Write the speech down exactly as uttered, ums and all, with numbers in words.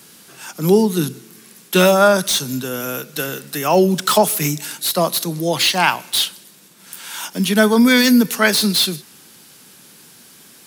And all the dirt and the, the, the old coffee starts to wash out. And you know, when we're in the presence of